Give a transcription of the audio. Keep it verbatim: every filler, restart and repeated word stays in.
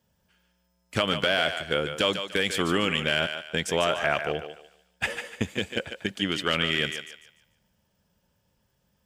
coming back. Uh, Doug, thanks for ruining that. Thanks a lot, Apple. I think he was running against